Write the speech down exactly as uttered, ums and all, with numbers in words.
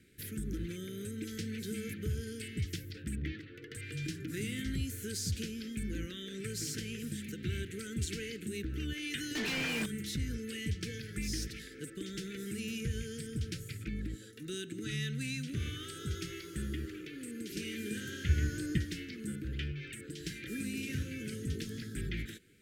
From the moment of birth, beneath the skin we're all the same. The blood runs red, we play the game until we're dust upon the earth. But when we walk in love,